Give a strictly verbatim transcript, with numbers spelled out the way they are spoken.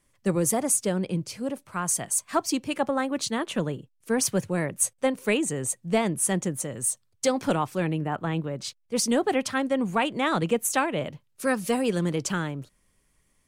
The Rosetta Stone intuitive process helps you pick up a language naturally, first with words, then phrases, then sentences. Don't put off learning that language. There's no better time than right now to get started. For a very limited time,